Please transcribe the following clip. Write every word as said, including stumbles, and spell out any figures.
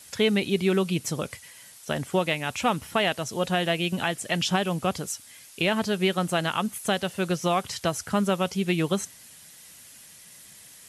Extreme Ideologie zurück. Sein Vorgänger Trump feiert das Urteil dagegen als Entscheidung Gottes. Er hatte während seiner Amtszeit dafür gesorgt, dass konservative Juristen